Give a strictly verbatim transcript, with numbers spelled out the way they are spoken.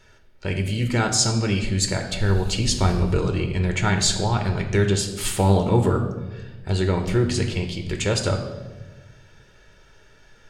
Like if you've got somebody who's got terrible T-spine mobility and they're trying to squat and like they're just falling over as they're going through because they can't keep their chest up.